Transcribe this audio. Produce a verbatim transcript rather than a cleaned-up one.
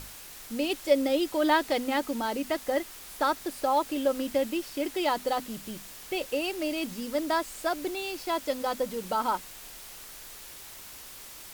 में चेन्नई कोला कन्याकुमारी तक्कर सत्त सौ किलोमीटर दी शिड़क यात्रा कीती ते एह् मेरे जीवन दा सभनें शा चंगा तजुर्बे हा।